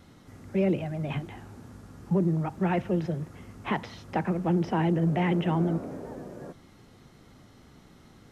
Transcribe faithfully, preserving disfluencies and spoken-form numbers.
Really, I mean, they had wooden r rifles and hats stuck up at one side with a badge on them.